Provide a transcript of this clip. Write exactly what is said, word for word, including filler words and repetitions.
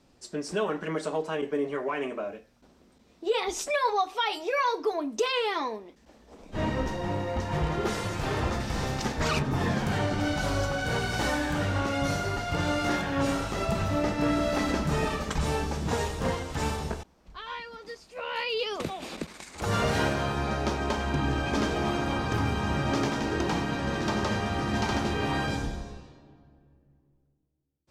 It's been snowing pretty much the whole time you've been in here whining about it. Yeah, snowball fight! You're all going down! I will destroy you!